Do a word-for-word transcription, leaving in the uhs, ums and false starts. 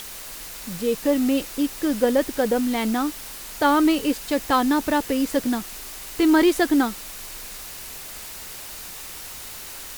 जेकर में इक गलत कदम लैन्नां तां में इस चट्टाना परा पेई सकनां ते मरी सकनां।